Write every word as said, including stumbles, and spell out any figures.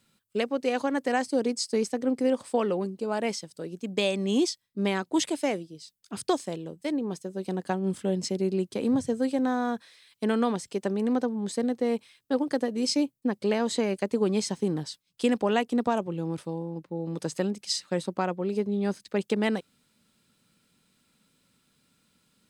Βλέπω ότι έχω ένα τεράστιο reach στο Instagram και δεν έχω following και μου αρέσει αυτό. Γιατί μπαίνεις, με ακούς και φεύγεις. Αυτό θέλω. Δεν είμαστε εδώ για να κάνουμε influencer ηλικία. Είμαστε εδώ για να ενωνόμαστε. Και τα μηνύματα που μου στέλνετε με έχουν καταντήσει να κλαίω σε κάτι γωνιές της Αθήνας. Και είναι πολλά και είναι πάρα πολύ όμορφο που μου τα στέλνετε και σας ευχαριστώ πάρα πολύ γιατί νιώθω ότι υπάρχει και εμένα.